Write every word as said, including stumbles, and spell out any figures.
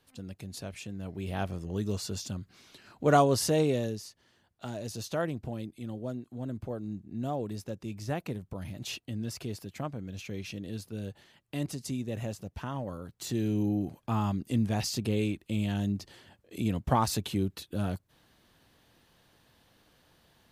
and the conception that we have of the legal system. What I will say is, uh, as a starting point, you know, one one important note is that the executive branch, in this case the Trump administration, is the entity that has the power to um, investigate and, you know, prosecute uh